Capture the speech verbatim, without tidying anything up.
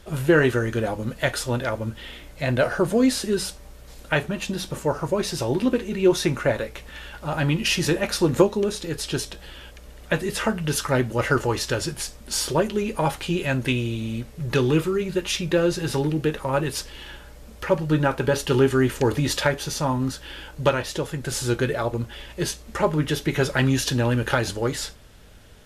A very, very good album. Excellent album. And uh, her voice is, I've mentioned this before, her voice is a little bit idiosyncratic. Uh, I mean, she's an excellent vocalist. It's just, it's hard to describe what her voice does. It's slightly off-key, and the delivery that she does is a little bit odd. It's probably not the best delivery for these types of songs, but I still think this is a good album. It's probably just because I'm used to Nellie McKay's voice.